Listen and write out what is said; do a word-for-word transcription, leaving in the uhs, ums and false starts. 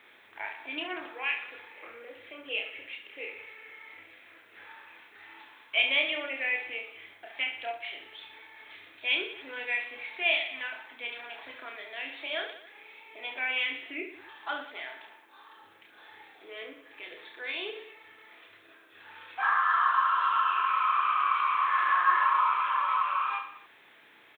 Alright, then you want to right click on this thing here, picture two. And then you want to go to effect options. Then you want to go to sound, no, then you want to click on the no sound, and then go down to other sound. And then get a screen.